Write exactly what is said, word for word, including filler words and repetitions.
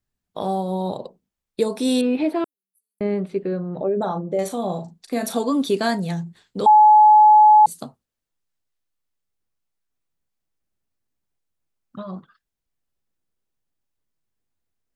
어 여기 회사는 지금 얼마 안 돼서 그냥 적응 기간이야. 너 있어? 어.